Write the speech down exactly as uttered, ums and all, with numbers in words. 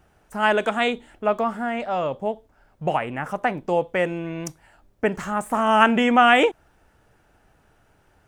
ใช่แล้วก็ให้แล้วก็ให้เออพวกบ่อยนะเขาแต่งตัวเป็นเป็นทาซานดีไหม